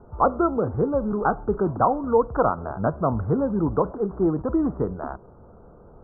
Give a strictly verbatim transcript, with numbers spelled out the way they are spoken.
අදම හෙළවිරු ඇප් එක ඩවුන්ලෝඩ් කරන්න. නැත්නම් හෙළවිරු ඩොට් එල් කේ වෙත පිවිසෙන්න.